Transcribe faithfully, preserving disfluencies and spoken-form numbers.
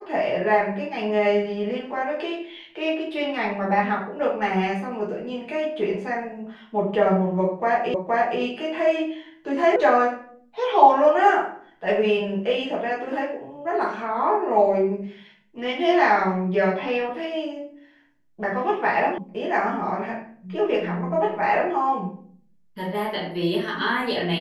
thể làm cái ngành nghề gì liên quan đến cái cái cái chuyên ngành mà bà học cũng được mà, xong rồi tự nhiên cái chuyển sang một trời một vực qua y, qua y cái thấy tôi thấy trời hết hồn luôn á. Tại vì y thật ra tôi thấy cũng rất là khó rồi, nên thế là giờ theo thấy bà có vất vả lắm, ý là họ cái việc học nó có vất vả lắm không? Thật ra tại vì họ dạo này